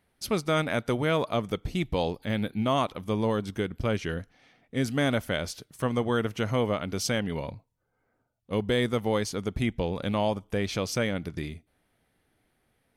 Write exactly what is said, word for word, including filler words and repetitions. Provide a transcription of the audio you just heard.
this was done at the will of the people, and not of the Lord's good pleasure, is manifest from the word of Jehovah unto Samuel. Obey the voice of the people in all that they shall say unto thee.